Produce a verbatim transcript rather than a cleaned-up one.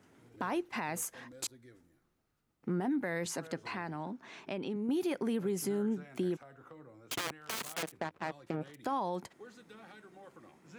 bypass members of the panel and immediately resume the that has been installed.